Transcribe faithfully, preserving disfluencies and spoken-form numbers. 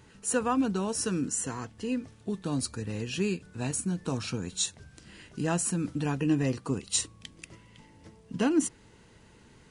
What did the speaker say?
Sa vama do osam sati u tonskoj režiji Vesna Tošović. Ja sam Dragana Veljković. Danas